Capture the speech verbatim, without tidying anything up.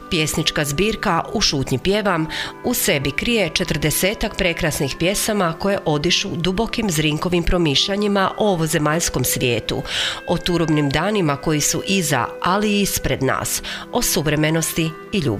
Pjesnička zbirka U šutnji pjevam u sebi krije četrdesetak prekrasnih pjesama koje odišu dubokim Zrinkovim promišljanjima o ovozemaljskom svijetu, o turobnim danima koji su iza, ali i ispred nas, o suvremenosti i ljubavi.